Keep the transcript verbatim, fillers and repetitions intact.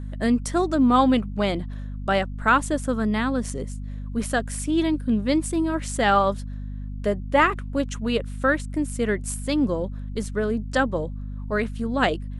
until the moment when, by a process of analysis, we succeed in convincing ourselves that that which we at first considered single is really double, or if you like,